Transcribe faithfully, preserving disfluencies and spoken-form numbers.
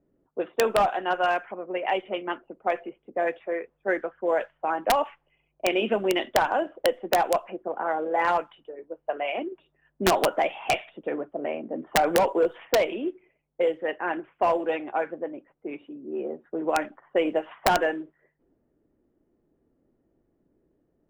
We've still got another probably eighteen months of process to go to, through before it's signed off. And even when it does, it's about what people are allowed to do with the land, not what they have to do with the land. And so what we'll see is it unfolding over the next thirty years. We won't see the sudden